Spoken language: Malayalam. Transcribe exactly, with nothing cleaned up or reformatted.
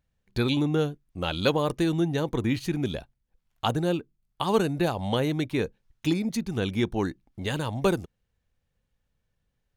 ൽ നിന്ന് നല്ല വാർത്തയൊന്നും ഞാൻ പ്രതീക്ഷിച്ചിരുന്നില്ല, അതിനാൽ അവർ എന്റെ അമ്മായിയമ്മയ്ക്ക് ക്ലീൻ ചിറ്റ് നൽകിയപ്പോൾ ഞാൻ അമ്പരന്നു.